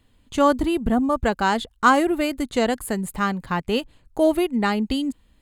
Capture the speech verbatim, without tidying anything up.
ચૌધરી બ્રહ્મપ્રકાશ આયુર્વેદ ચરક સંસ્થાન ખાતે Covid nineteen